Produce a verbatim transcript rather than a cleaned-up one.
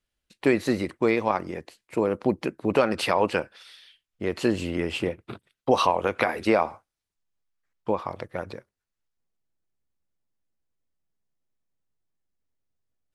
对自己的规划也做了不不断的调整，也自己有些不好的改掉，不好的改掉。